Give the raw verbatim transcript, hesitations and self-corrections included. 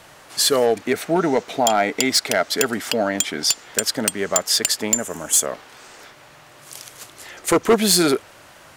So if we're to apply ace caps every four inches, that's going to be about sixteen of them or so. For purposes